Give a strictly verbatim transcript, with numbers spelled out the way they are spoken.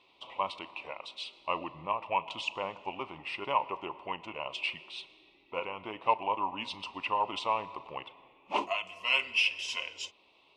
plastic casts. I would not want to spank the living shit out of their pointed ass cheeks. That and a couple other reasons which are beside the point. And then she says,